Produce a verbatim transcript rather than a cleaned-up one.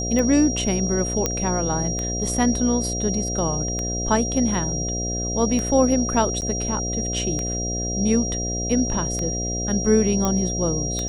In a rude chamber of Fort Caroline, the sentinel stood his guard, pike in hand, while before him crouched the captive chief, mute, impassive, and brooding on his woes.